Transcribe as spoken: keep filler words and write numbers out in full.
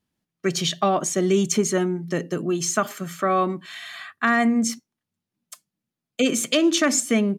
British arts elitism that, that we suffer from. And it's interesting